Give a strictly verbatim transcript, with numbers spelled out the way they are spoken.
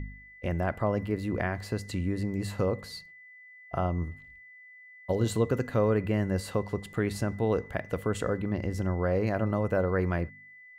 and that probably gives you access to using these hooks. Um, I'll just look at the code. Again, this hook looks pretty simple. It, the first argument is an array. I don't know what that array might